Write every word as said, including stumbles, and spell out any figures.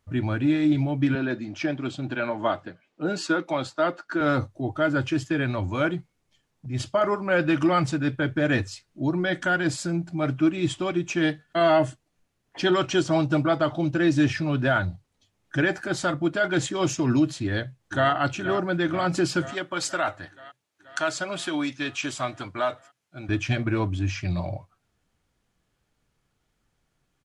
primăriei, imobilele din centru sunt renovate. Însă constat că cu ocazia acestei renovări dispar urmele de gloanțe de pe pereți, urme care sunt mărturii istorice a celor ce s-au întâmplat acum treizeci și unu de ani. Cred că s-ar putea găsi o soluție ca acele urme de gloanțe să fie păstrate, ca să nu se uite ce s-a întâmplat în decembrie optzeci și nouă.